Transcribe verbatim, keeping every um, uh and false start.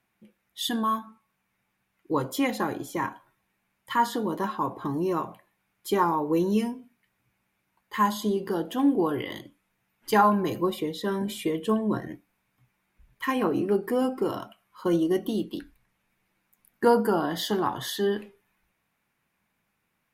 是吗？我介绍一下，他是我的好朋友，叫文英。他是一个中国人，教美国学生学中文。他有一个哥哥和一个弟弟，哥哥是老师。